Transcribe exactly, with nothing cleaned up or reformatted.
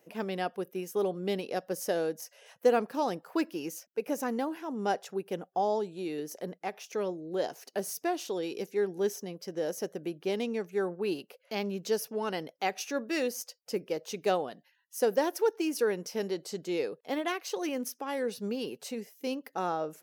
coming up with these little mini episodes that I'm calling quickies because I know how much we can all use an extra lift, especially if you're listening to this at the beginning of your week and you just want an extra boost to get you going. So that's what these are intended to do. And it actually inspires me to think of